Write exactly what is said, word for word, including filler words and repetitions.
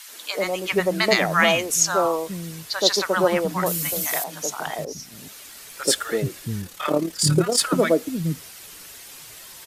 in, in any, any given, given minute, minute, right? right? So, mm. so it's just a really important thing to emphasize. That's great. Um, so that's sort of like